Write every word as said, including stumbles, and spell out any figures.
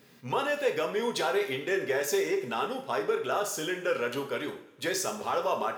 મને તે ગમ્યું જ્યારે ઇન્ડેન ગેસે એક નાનું ફાઇબર ગ્લાસ સિલિન્ડર રજૂ કર્યું જે સંભાળવા માટે